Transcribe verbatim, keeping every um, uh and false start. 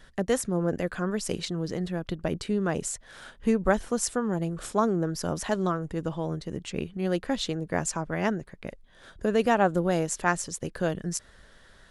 At this moment their conversation was interrupted by two mice, who, breathless from running, flung themselves headlong through the hole into the tree, nearly crushing the grasshopper and the cricket, though they got out of the way as fast as they could, and